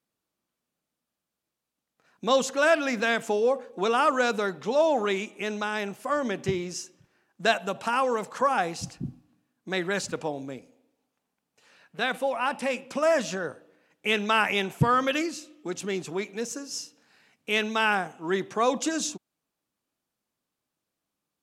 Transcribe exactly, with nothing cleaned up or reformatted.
Most gladly, therefore, will I rather glory in my infirmities, that the power of Christ may rest upon me. Therefore, I take pleasure in my infirmities, which means weaknesses, in my reproaches,